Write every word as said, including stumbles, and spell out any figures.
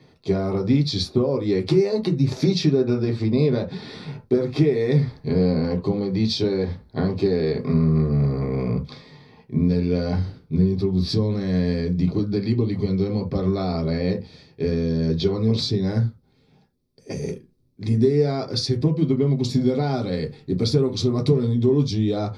che ha radici, storie, che è anche difficile da definire, perché, eh, come dice anche mh, nel, nell'introduzione di quel, del libro di cui andremo a parlare, eh, Giovanni Orsina, eh, l'idea, se proprio dobbiamo considerare il pensiero conservatore nell'ideologia,